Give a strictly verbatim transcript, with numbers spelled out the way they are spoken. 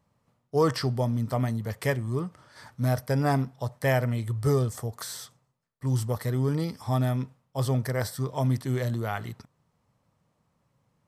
olcsóbban, mint amennyibe kerül, mert te nem a termékből fogsz pluszba kerülni, hanem azon keresztül, amit ő előállít.